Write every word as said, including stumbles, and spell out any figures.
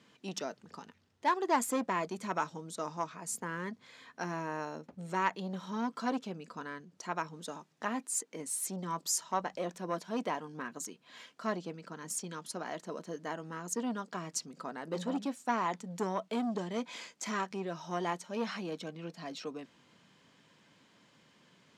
ایجاد میکنه. در مورد دسته بعدی توهمزاها هستن و اینها کاری که میکنن، توهمزاها قطع سیناپس ها و ارتباط های درون مغزی، کاری که میکنن سیناپس ها و ارتباطات درون مغزی رو اینا قطع میکنن، به طوری که فرد دائم داره تغییر حالت های هیجانی رو تجربه